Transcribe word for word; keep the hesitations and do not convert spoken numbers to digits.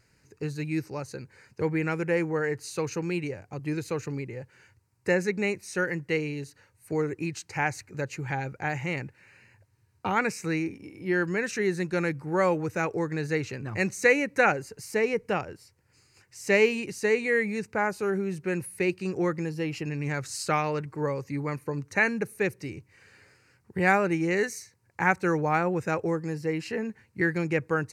is the youth lesson. There will be another day where it's social media. I'll do the social media. Designate certain days for each task that you have at hand. Honestly, your ministry isn't going to grow without organization. No. And say it does. Say it does. Say say you're a youth pastor who's been faking organization and you have solid growth. You went from ten to fifty. Reality is, after a while, without organization, you're going to get burnt